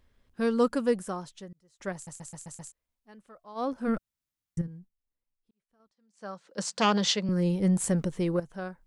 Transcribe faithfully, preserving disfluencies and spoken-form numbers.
her look of exhaustion distressed, and for all her reason, he felt himself astonishingly in sympathy with her.